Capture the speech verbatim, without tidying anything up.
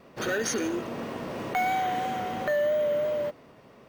Closing.